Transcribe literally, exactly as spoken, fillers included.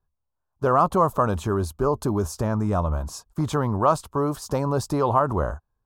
Their outdoor furniture is built to withstand the elements, featuring rust-proof stainless steel hardware,